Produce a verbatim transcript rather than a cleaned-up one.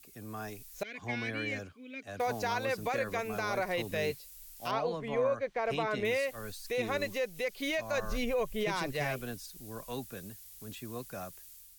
in my home area at home. I wasn't there, but my wife told me all of our paintings are askew. Our kitchen cabinets were open when she woke up.